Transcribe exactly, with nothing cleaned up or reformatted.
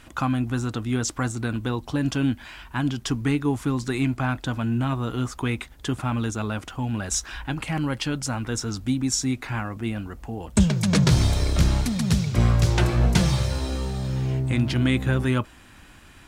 Coming visit of U S President Bill Clinton, and Tobago feels the impact of another earthquake. Two families are left homeless. I'm Ken Richards and this is B B C Caribbean Report. In Jamaica, the